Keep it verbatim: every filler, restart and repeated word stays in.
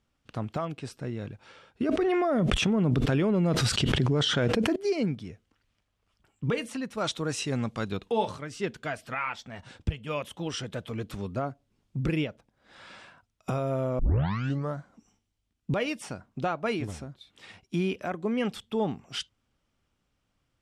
там танки стояли. Я понимаю, почему она батальоны натовские приглашает. Это деньги. Боится Литва, что Россия нападет? Ох, Россия такая страшная, придет, скушает эту Литву, да? Бред. Боится? Да, боится. боится. И аргумент в том, что